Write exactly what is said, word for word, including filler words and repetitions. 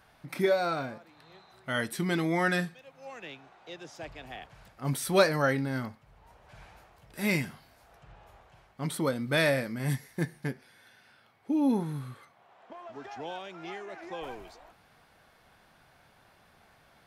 God. All right, two minute warning. Two minute warning in the second half. I'm sweating right now. Damn. I'm sweating bad, man. Whew. We're drawing near a close.